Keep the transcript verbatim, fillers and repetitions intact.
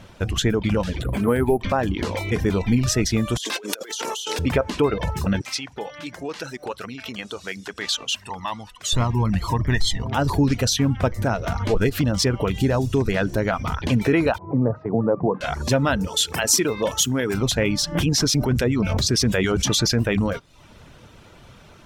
a tu cero kilómetro. Nuevo Palio es de dos mil seiscientos cincuenta pesos. Pickup Toro con anticipo y cuotas de cuatro mil quinientos veinte pesos. Tomamos tu usado al mejor precio. Adjudicación pactada. Podés financiar cualquier auto de alta gama. Entrega en la segunda cuota. Llámanos al cero dos nueve dos seis, quince cincuenta y uno, sesenta y ocho sesenta y nueve.